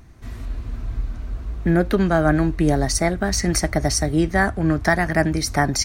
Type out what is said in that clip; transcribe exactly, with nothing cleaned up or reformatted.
No tombaven un pi a la selva sense que de seguida ho notara a gran distància.